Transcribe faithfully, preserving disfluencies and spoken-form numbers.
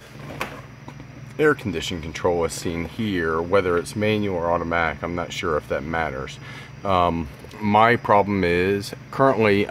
air condition control is seen here, whether it's manual or automatic. I'm not sure if that matters. Um, my problem is currently